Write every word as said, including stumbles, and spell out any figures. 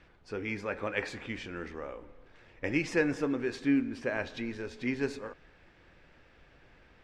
So he's like on executioner's row. And he sends some of his students to ask Jesus, Jesus, are